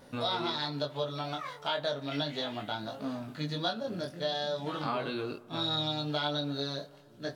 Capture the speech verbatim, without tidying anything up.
அந்த பொருளெல்லாம் காட்டாறு மாதிரிலாம் செய்ய மாட்டாங்க. இது வந்து இந்த ஆடுகள், இந்த ஆளுங்க, இந்த